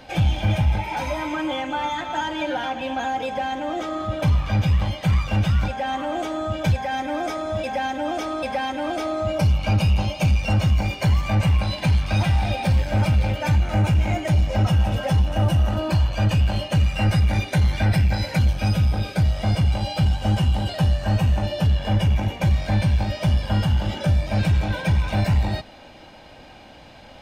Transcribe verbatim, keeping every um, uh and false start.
अरे मने माया तारी लागी मारी जानू जानू जानू जानू जानू